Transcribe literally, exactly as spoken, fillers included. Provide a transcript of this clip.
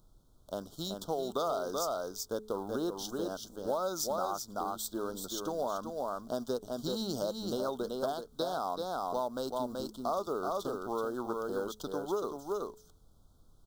And he, and told, he told us that the that ridge, the ridge vent was, was knocked loose during the storm, storm and that and he had he nailed had it nailed back, it back down, down while making, while making other, other temporary, temporary repairs, repairs to the roof. To the roof.